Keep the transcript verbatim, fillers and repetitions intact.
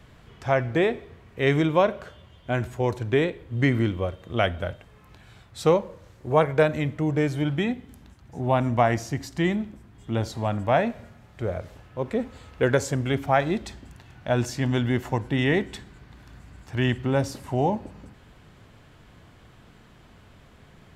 third day A will work and fourth day B will work, like that. So, work done in two days will be one by sixteen plus one by twelve. Okay. Let us simplify it. L C M will be forty-eight, three plus four,